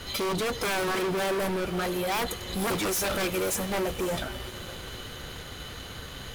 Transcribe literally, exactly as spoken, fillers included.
que ya todo vuelve a la normalidad y ellos regresan a la Tierra.